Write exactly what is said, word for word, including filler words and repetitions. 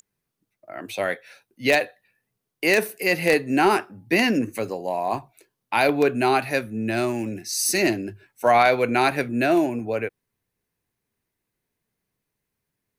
I'm sorry. Yet, if it had not been for the law, I would not have known sin, for I would not have known what it